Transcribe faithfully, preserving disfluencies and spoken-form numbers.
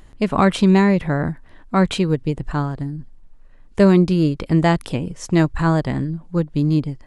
If Archie married her, Archie would be the paladin, though indeed, in that case, no paladin would be needed.